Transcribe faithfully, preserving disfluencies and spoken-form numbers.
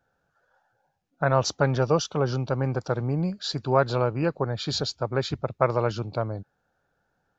En els penjadors que l'Ajuntament determini situats a la via quan així s'estableixi per part de l'Ajuntament.